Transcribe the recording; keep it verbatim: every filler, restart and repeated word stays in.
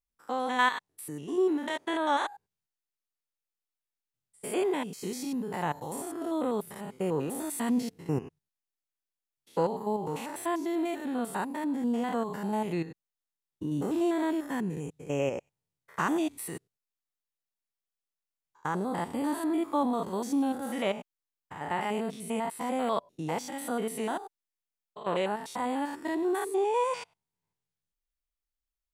こは次向かったのは仙台中心部から高速道路を使っておよそさんじゅっぷん。標高ごひゃくさんじゅうメートルの山間部に宿を構える緑山旅館別邸花月。あの伊達政宗公も同時に訪れ、あらゆる傷や疲れを癒したそうですよ。これは期待が膨らみますね。